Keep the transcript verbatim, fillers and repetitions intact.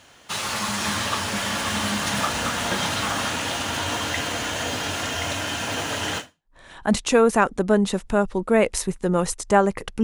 and chose out the bunch of purple grapes with the most delicate